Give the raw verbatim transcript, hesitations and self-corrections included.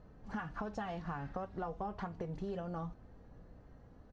ค่ะเข้าใจค่ะก็เราก็ทำเต็มที่แล้วเนาะ